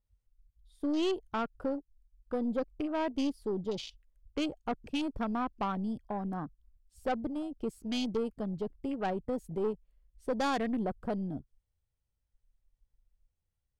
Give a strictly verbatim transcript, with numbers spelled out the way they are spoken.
सूई अक्ख, कंजक्टिवा दी सोजश ते अक्खें थमां पानी औना सभनें किस्में दे कंजक्टिवाइटिस दे सधारण लक्खन न।